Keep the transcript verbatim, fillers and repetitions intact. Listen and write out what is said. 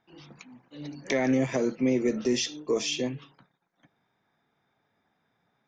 Can you help me with this question?